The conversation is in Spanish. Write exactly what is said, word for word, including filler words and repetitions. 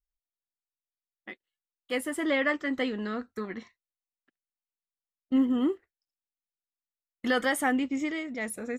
Que se celebra el treinta y uno de octubre. Ujú. Y las otras tan difíciles, ya estás